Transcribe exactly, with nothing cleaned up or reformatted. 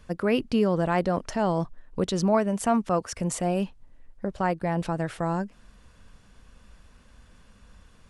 "A great deal that I don't tell, which is more than some folks can say," replied Grandfather Frog.